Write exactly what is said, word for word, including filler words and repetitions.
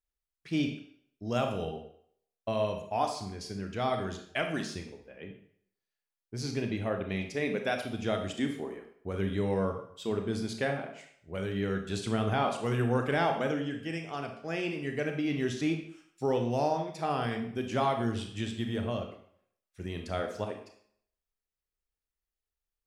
peak level of awesomeness in their joggers every single day, this is going to be hard to maintain, but that's what the joggers do for you. Whether you're sort of business cash, whether you're just around the house, whether you're working out, whether you're getting on a plane and you're going to be in your seat for a long time, the joggers just give you a hug for the entire flight.